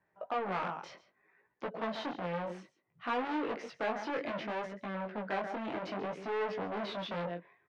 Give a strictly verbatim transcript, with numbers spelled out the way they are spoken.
a lot. The question is, how do you express your interest in progressing into a serious relationship